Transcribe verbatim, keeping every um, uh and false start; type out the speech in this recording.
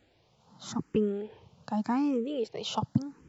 shopping gai gai you think it's like shopping